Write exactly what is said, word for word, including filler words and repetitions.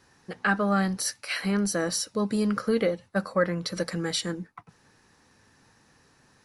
Abilene, Kansas will be included, according to the commission.